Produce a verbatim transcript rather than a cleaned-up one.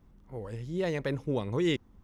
โหยเฮียยังเป็นห่วงเขาอีก